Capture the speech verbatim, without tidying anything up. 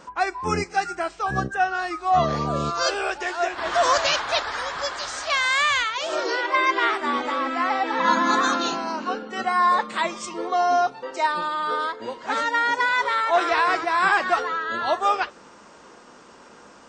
아이 뿌리까지 다 썩었잖아 이거. 아유, 내, 내, 내. 도대체 누구 짓이야? 라라라라라라. 얘들아 간식 먹자. 뭐 간식? 어, 야, 야, 너 어머가.